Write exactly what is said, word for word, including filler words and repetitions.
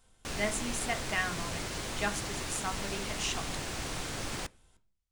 Leslie sat down on it just as if somebody had shot her.